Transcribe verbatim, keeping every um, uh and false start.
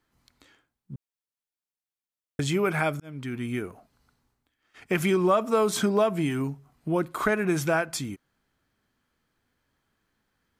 as you would have them do to you. If you love those who love you, what credit is that to you?